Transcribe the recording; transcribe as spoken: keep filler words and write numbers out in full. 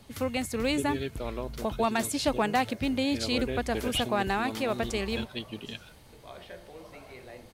Fulgence Luiza kwa kuhamasisha kuandaa kipindi hichi ili kupata fursa kwa wanawake wapate elimu.